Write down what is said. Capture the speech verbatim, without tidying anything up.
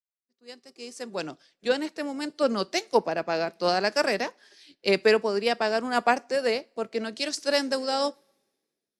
Estudiantes que dicen, bueno, yo en este momento no tengo para pagar toda la carrera, eh, pero podría pagar una parte de, porque no quiero estar endeudado